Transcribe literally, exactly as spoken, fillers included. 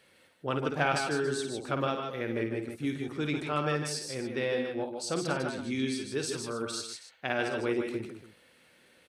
One of the pastors will come up and maybe make a few concluding comments, and then we'll sometimes use this verse as a way to con